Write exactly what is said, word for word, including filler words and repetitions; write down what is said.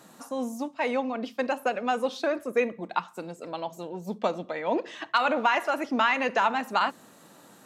So super jung und ich finde das dann immer so schön zu sehen. Gut, achtzehn ist immer noch so super, super jung. Aber du weißt, was ich meine. Damals war es